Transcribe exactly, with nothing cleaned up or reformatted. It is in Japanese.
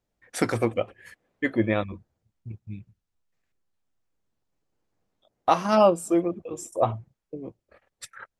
そっかそっか。よくね、あの、うんうん、ああ、そういうことです。あ、うん、